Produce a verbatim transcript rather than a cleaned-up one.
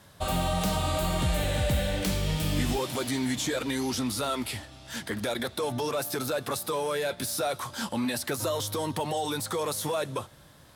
И вот в один вечерний ужин в замке, когда готов был растерзать простого я писаку, он мне сказал, что он помолвлен, скоро свадьба.